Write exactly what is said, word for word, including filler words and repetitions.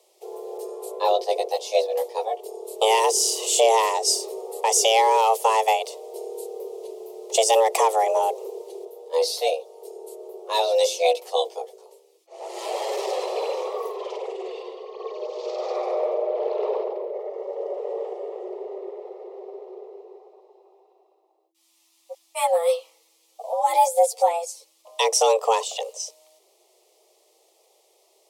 I will take it that she has been recovered? Yes, she has. By Sierra oh five eight. She's in recovery mode. I see. I will initiate call protocol. Am I? What is this place? Excellent questions.